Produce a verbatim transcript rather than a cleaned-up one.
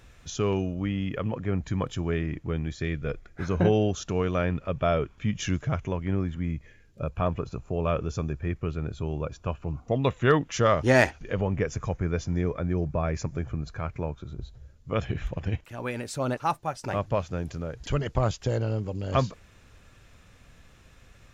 So we, I'm not giving too much away when we say that there's a whole storyline about Future Catalogue. You know, these wee uh, pamphlets that fall out of the Sunday papers, and it's all like stuff from, from the future. Yeah. Everyone gets a copy of this, and they and they all buy something from this catalogue. So it's very funny. Can't wait, and it's on at half past nine. Half past nine tonight. Twenty past ten in Inverness. Um,